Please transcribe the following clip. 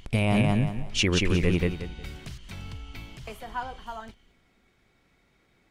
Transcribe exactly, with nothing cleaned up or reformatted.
Anne, Anne she repeated. She repeated. I said, how, how long?